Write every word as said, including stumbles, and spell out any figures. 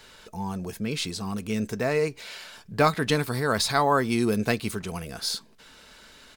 On with me, she's on again today. Doctor Jennifer Harris, how are you? And thank you for joining us.